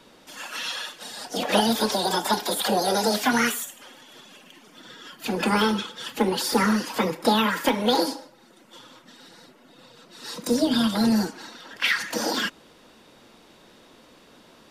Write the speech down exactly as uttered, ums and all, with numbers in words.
You really think you're gonna take this community from us? From Glenn, from Michonne, from Daryl, from me? Do you have any idea